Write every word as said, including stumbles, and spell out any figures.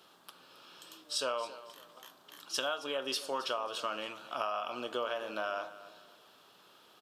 So, so now that we have these four jobs running, uh, I'm going to go ahead and uh,